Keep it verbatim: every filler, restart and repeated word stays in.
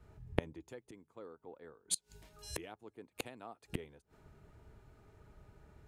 and detecting clerical errors. The applicant cannot gain a